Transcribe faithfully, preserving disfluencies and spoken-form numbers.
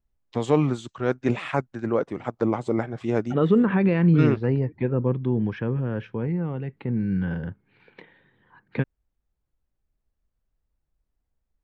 تظل الذكريات دي لحد دلوقتي ولحد اللحظة اللي احنا فيها دي. انا اظن حاجة يعني امم. زيك كده برضو مشابهة شوية، ولكن